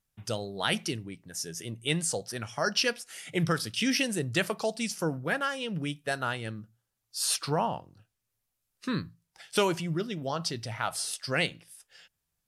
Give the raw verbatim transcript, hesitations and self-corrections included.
delight in weaknesses, in insults, in hardships, in persecutions, in difficulties. For when I am weak, then I am strong. Hmm. So if you really wanted to have strength,